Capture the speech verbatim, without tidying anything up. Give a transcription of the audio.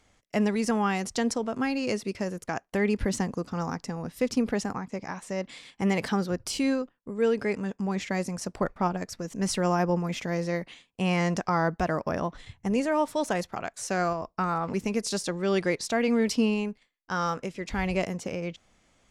And the reason why it's gentle but mighty is because it's got thirty percent gluconolactone with fifteen percent lactic acid. And then it comes with two really great mo- moisturizing support products with Mister Reliable Moisturizer and our Better Oil. And these are all full-size products. So um, we think it's just a really great starting routine um, if you're trying to get into age.